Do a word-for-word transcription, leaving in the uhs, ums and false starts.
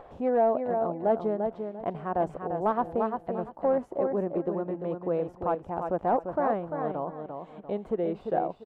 hero, hero and a legend, and, a legend and had us and had laughing. laughing. And of course, and of course it wouldn't be the Women Make Waves podcast without, without crying a little in today's show.